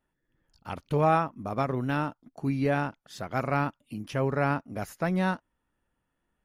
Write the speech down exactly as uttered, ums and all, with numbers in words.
Artoa, babarruna, kuia, sagarra, intxaurra, gaztaina